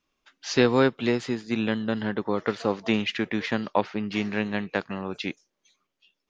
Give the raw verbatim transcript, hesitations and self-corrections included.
Savoy Place is the London headquarters of the Institution of Engineering and Technology.